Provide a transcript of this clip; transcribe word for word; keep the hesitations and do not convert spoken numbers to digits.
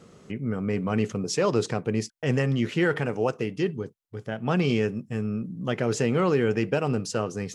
you know, made money from the sale of those companies. And then you hear kind of what they did with, with that money. And, and like I was saying earlier, they bet on themselves and they